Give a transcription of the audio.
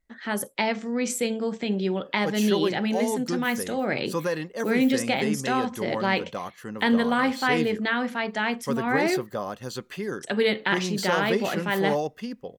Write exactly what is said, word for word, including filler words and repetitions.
has every single thing you will ever need. I mean, listen to my story. So that in We're only just getting started. Like, the doctrine of and God, the life I live now, if I die tomorrow, for the grace of God has appeared. We don't actually die, but if I left all people.